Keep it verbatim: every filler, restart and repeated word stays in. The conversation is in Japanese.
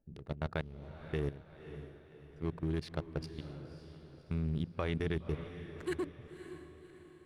とか中にもあって、すごく嬉しかったし、うん、いっぱい出れて